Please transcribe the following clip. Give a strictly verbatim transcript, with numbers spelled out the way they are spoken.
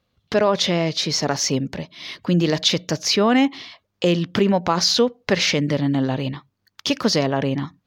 però c'è, ci sarà sempre, quindi l'accettazione è il primo passo per scendere nell'arena. Che cos'è l'arena?